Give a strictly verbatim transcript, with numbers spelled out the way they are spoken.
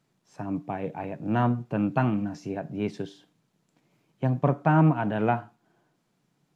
sampai ayat enam tentang nasihat Yesus. Yang pertama adalah